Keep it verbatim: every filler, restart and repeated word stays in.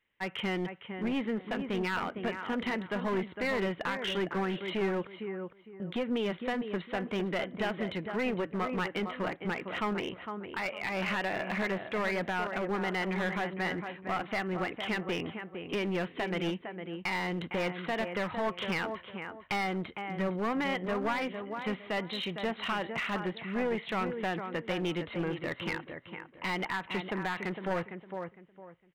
I can, I can reason something reason out, something but out. sometimes the Holy Spirit is actually going to, to give me a sense of something that doesn't agree with what my intellect might tell me. I, I had a, heard a story about a woman and her husband. Well, a family went camping in Yosemite, and they had set up their whole camp. And the woman, the wife, just said she just had had this really strong sense that they needed to move their camp. And after some back and forth,